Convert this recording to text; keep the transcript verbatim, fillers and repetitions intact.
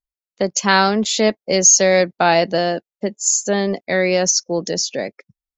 The township is served by the Pittston Area School District.